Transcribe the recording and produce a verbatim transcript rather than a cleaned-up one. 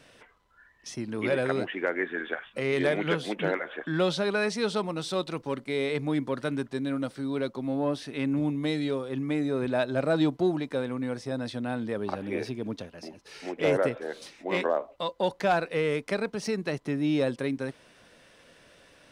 Sin lugar a dudas. música que es el jazz. Eh, la, muchas, los, muchas gracias. Los agradecidos somos nosotros porque es muy importante tener una figura como vos en un medio, el medio de la, la radio pública de la Universidad Nacional de Avellaneda. Así, Así que muchas gracias. Muchas este, gracias. Muy honrado. Eh, Oscar, eh, ¿qué representa este día, el treinta de